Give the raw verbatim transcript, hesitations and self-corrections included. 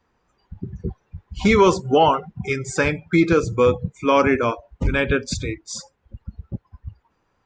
He was born in Saint Petersburg, Florida, United States.